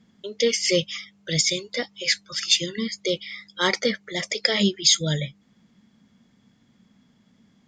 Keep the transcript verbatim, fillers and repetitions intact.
Actualmente se presentan exposiciones de artes plásticas y visuales.